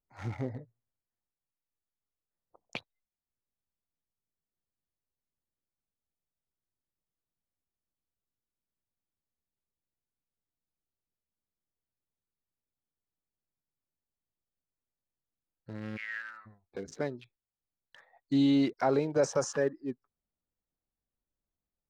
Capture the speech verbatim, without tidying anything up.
Hum, interessante. E além dessa série,